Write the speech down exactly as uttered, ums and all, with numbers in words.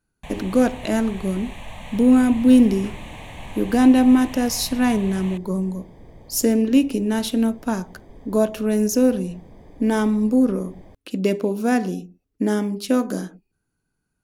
Got Elgon, bunga Bwindi, Uganda Martyrs Shrine Namugongo, Semliki National Park, Got Rwenzori, Nam Mburo, Kidepo Valley, Nam Choga,